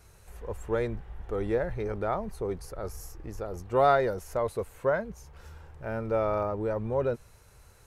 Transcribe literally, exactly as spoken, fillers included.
of rain per year here down, so it's as, it's as dry as south of France, and uh, we have more than